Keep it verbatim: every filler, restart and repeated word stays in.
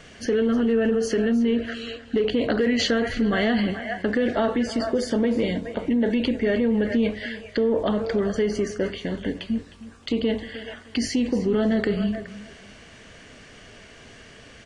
सल्लल्लाहु अलैहि वसल्लम ने देखें, अगर इरशाद फरमाया है, अगर आप इस चीज को समझते हैं, अपने नबी के प्यारे उम्मती हैं, तो आप थोड़ा सा इस चीज का ख्याल रखें, ठीक है। किसी को बुरा ना कहें,